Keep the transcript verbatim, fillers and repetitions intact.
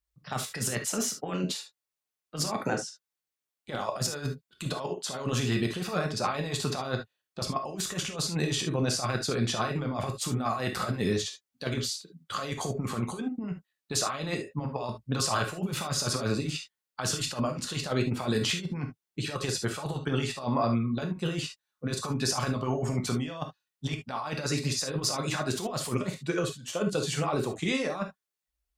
Kraftgesetzes und Besorgnis. Genau, also es gibt auch zwei unterschiedliche Begriffe. Das eine ist total, dass man ausgeschlossen ist, über eine Sache zu entscheiden, wenn man einfach zu nahe dran ist. Da gibt es drei Gruppen von Gründen. Das eine, man war mit der Sache vorbefasst, also, also ich als Richter am Amtsgericht habe ich den Fall entschieden. Ich werde jetzt befördert, bin Richter am, am Landgericht und jetzt kommt die Sache in der Berufung zu mir. Liegt nahe, dass ich nicht selber sage, ich hatte sowas von Recht, der ersten Instanz, das ist schon alles okay, ja.